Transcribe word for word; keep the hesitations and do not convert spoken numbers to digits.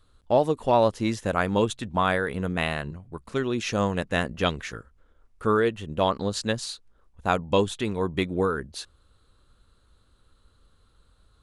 All the qualities that I most admire in a man were clearly shown at that juncture: courage and dauntlessness, without boasting or big words.